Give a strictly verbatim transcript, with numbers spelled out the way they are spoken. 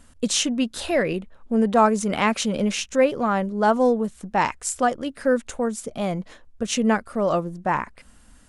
It should be carried when the dog is in action in a straight line level with the back, slightly curved towards the end, but should not curl over the back.